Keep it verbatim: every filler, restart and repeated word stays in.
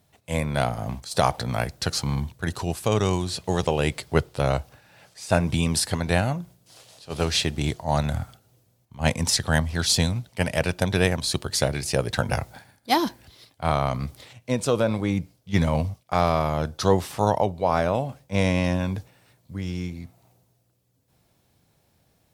and um, stopped and I took some pretty cool photos over the lake with the sunbeams coming down. So those should be on my Instagram here soon. Going to edit them today. I'm super excited to see how they turned out. Yeah. Um, and so then we, you know, uh, drove for a while and we